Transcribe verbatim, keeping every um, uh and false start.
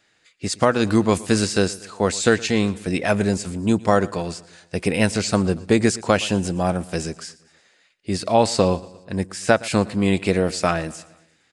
He's part of the group of physicists who are searching for the evidence of new particles that can answer some of the biggest questions in modern physics. He's also an exceptional communicator of science.